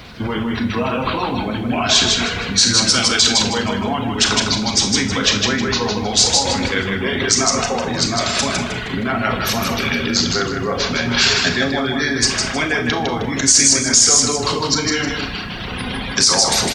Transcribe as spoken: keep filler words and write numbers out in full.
The way we can dry our clothes when you wash it. You see, sometimes they just want to wait on laundry, which comes once a week, but you wait for almost often every day. It's not a party, it's not fun. You're not having fun over there. This is very rough, man. And then what it is, when that door, you can see when that cell door closes in here, it's awful.